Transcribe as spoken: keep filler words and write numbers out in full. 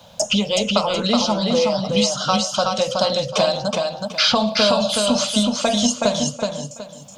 Inspiré par le légendaire Nusrat Fateh Ali Khan, chanteur soufi pakistanais.